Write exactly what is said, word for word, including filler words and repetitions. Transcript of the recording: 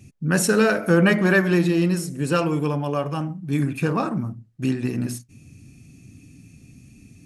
Mesela örnek verebileceğiniz güzel uygulamalardan bir ülke var mı bildiğiniz?